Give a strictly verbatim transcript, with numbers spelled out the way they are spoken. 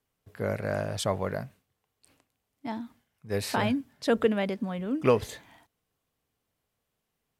uh, zou worden. Ja, dus, fijn. Uh, Zo kunnen wij dit mooi doen. Klopt.